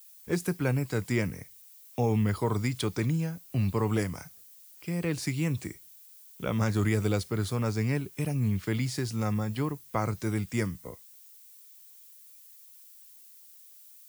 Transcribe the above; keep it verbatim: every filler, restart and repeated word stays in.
Este planeta tiene, o mejor dicho, tenía un problema, que era el siguiente. La mayoría de las personas en él eran infelices la mayor parte del tiempo.